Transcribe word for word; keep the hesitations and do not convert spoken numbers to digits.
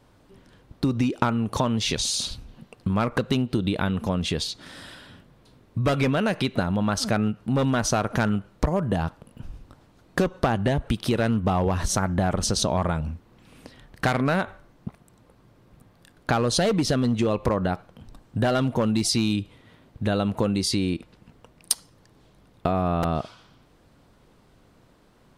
to the unconscious. Marketing to the unconscious. Bagaimana kita memaskan, memasarkan produk kepada pikiran bawah sadar seseorang. Karena kalau saya bisa menjual produk dalam kondisi dalam kondisi uh,